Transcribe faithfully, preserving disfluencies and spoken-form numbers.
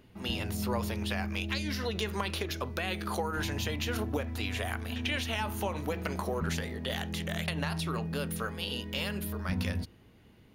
me and throw things at me. I usually give my kids a bag of quarters and say, just whip these at me. Just have fun whipping quarters at your dad today. And that's real good for me and for my kids.